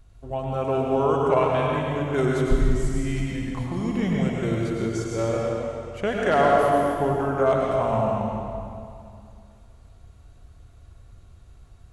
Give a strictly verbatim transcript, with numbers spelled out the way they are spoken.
One that'll work on any Windows P C, including Windows Vista. Check out freecorder dot com.